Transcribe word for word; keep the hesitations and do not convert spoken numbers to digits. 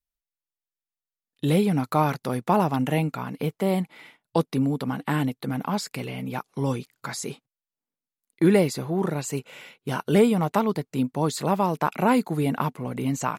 Leijona kaartoi palavan renkaan eteen, otti muutaman äänettömän askeleen ja loikkasi. Yleisö hurrasi ja leijona talutettiin pois lavalta raikuvien aplodien saatteesta.